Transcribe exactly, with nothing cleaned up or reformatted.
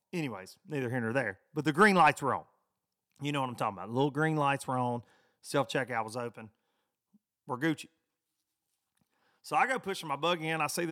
Anyways, neither here nor there. But the green lights were on. You know what I'm talking about. The little green lights were on. Self-checkout was open. We're Gucci. So I go pushing my buggy in. I see